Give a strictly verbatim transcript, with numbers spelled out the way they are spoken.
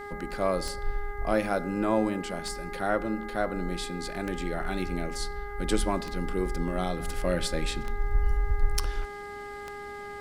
Because I had no interest in carbon, carbon emissions, energy or anything else. I just wanted to improve the morale of the fire station.